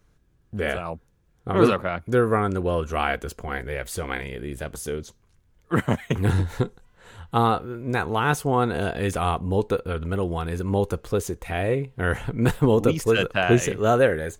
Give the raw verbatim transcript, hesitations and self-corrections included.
Yeah. So it was okay. They're running the well dry at this point. They have so many of these episodes. Right. uh, and that last one uh, is uh, multi, or the middle one is multiplicity or multiplicity. Well, there it is.